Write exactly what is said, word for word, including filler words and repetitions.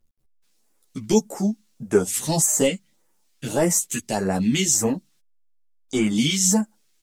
Beaucoup de Français restent à la maison et lisent